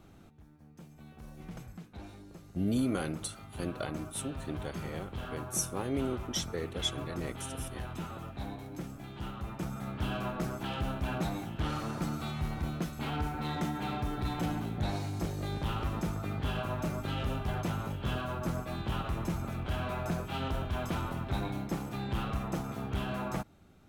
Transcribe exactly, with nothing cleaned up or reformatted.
Niemand rennt einem Zug hinterher, wenn zwei Minuten später schon der nächste fährt.